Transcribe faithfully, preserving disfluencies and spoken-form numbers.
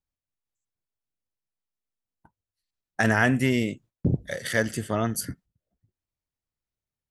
انا عندي خالتي فرنسا.